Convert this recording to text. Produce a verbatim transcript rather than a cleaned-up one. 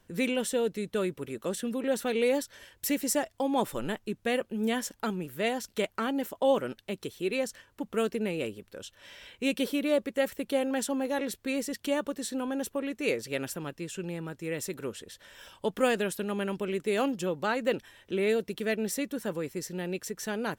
δήλωσε ότι το Υπουργικό Συμβούλιο Ασφαλείας ψήφισε ομόφωνα υπέρ μιας αμοιβαίας και άνευ όρων εκεχηρίας που πρότεινε η Αίγυπτος. Η εκεχηρία επιτεύχθηκε εν μέσω μεγάλης πίεσης και από τις Ηνωμένες Πολιτείες για να σταματήσουν οι αιματηρές συγκρούσεις. Ο πρόεδρος των Ηνωμένων Πολιτειών, Τζο Μπάιντεν, λέει ότι η κυβέρνησή του θα βοηθήσει να ανοίξει ξανά